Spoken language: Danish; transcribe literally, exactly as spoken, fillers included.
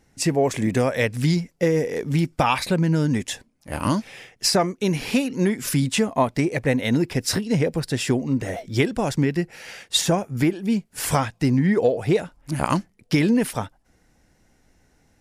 til vores lyttere, at vi, øh, vi barsler med noget nyt. Ja. Som en helt ny feature, og det er blandt andet Katrine her på stationen, der hjælper os med det, så vil vi fra det nye år her, ja. gældende fra